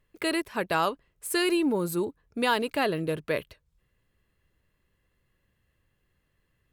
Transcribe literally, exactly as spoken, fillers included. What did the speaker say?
کٔرِتھ ہٹاو سٲری موضوع میانِہ کلینڈر پیٹھہٕ ۔